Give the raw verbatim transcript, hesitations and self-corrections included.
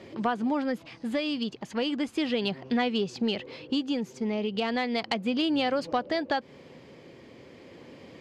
возможность заявить о своих достижениях на весь мир. Единственное региональное отделение Роспатента